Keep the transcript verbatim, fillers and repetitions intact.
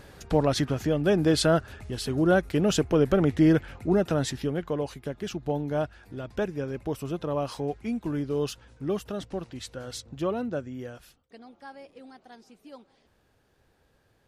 por la situación de Endesa y asegura que no se puede permitir una transición ecológica que suponga la pérdida de puestos de trabajo, incluidos los transportistas. Yolanda Díaz. Que non cabe unha transición